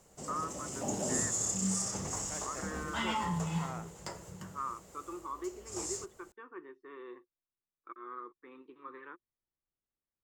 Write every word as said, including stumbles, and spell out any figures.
हाँ मतलब है। और हाँ हाँ तो तुम हॉबी के लिए ये भी कुछ करते हो क्या जैसे पेंटिंग वगैरह?